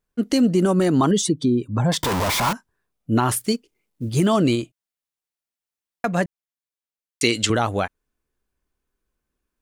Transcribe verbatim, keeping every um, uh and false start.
अंतिम दिनों में मनुष्य की भ्रष्ट दशा, नास्तिक, घिनौनी से जुड़ा हुआ है।